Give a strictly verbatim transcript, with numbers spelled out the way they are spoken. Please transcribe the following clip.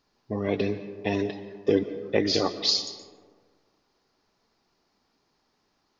Moradin and their exarchs.